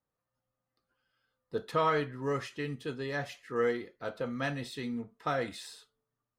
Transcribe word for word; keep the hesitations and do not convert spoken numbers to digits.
The tide rushed into the estuary at a menacing pace.